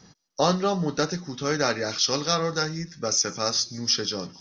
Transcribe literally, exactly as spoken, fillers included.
آن را مدت کوتاهی در یخچال قرار دهید و سپس نوش جان کنید.